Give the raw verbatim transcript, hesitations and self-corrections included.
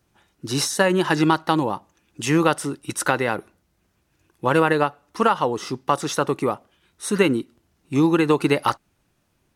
実際に始まったのはじゅうがついつかである。我々がプラハを出発した時はすでに夕暮れ時であった。